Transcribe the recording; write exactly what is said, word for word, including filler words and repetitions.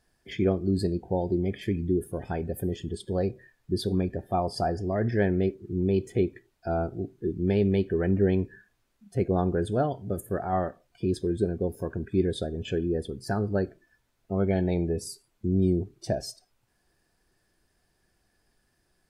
Make sure you don't lose any quality. Make sure you do it for high definition display. This will make the file size larger and may, may take uh, may make rendering take longer as well. But for our case, we're just going to go for a computer so I can show you guys what it sounds like. And we're going to name this new test.